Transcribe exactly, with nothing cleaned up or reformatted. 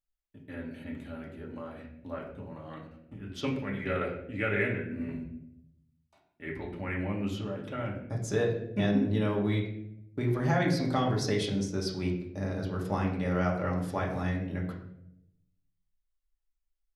and and kind of get my life going on. At some point, you gotta you gotta end it, and April twenty-first was the right time. That's it. And you know, we we were having some conversations this week uh, as we're flying together out there on the flight line. You know,